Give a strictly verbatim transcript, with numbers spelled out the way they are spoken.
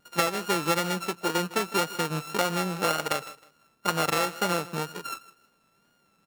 Dades lleugerament suculentes i essencialment glabres, amb arrels en els nusos.